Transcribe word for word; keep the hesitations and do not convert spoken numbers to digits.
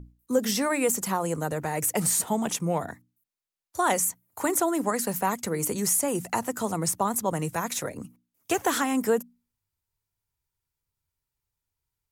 luxurious Italian leather bags, and so much more. Plus, Quince only works with factories that use safe, ethical, and responsible manufacturing. Get the high-end goods